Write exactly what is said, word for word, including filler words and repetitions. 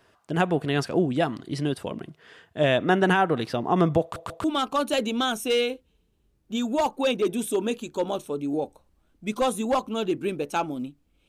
Den här boken är ganska ojämn i sin utformning. Eh, men den här då liksom, ja men bock. Woman contact the man say the work when they do so make it come out for the work because the work no they bring better money.